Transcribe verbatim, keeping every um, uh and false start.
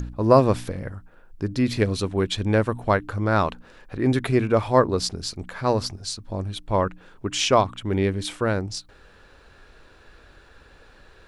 A love affair, the details of which had never quite come out, had indicated a heartlessness and callousness upon his part which shocked many of his friends.